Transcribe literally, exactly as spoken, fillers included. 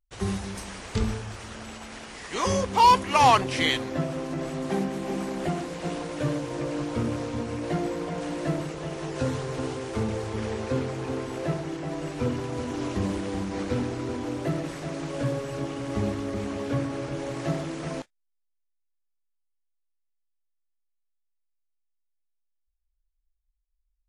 Q-Pop launching!